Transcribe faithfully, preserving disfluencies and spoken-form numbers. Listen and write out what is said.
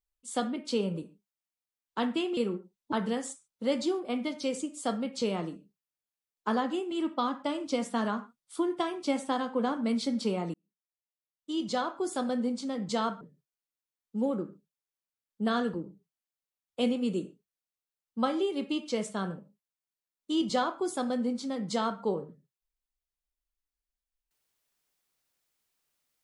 Submit చేయండి. అంటే మీరు అడ్రస్, రెజ్యూమ్ ఎంటర్ చేసి సబ్మిట్ చేయాలి. అలాగే మీరు పార్ట్ టైం చేస్తారా, ఫుల్ టైం చేస్తారా కూడా మెన్షన్ చేయాలి. ఈ జాబ్కు సంబంధించిన జాబ్ మూడు, నాలుగు, ఎనిమిది. మళ్ళీ రిపీట్ చేస్తాను. ఈ జాబ్కు సంబంధించిన జాబ్ కోడ్